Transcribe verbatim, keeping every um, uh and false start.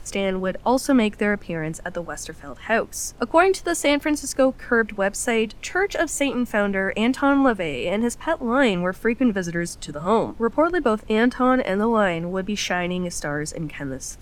Stan would also make their appearance at the Westerfeld house. According to the San Francisco Curbed website, Church of Satan founder Anton LaVey and his pet lion were frequent visitors to the home. Reportedly, both Anton and the lion would be shining stars in Kenneth's